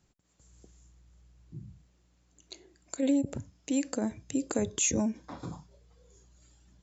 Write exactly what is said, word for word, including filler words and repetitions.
клип пика пикачу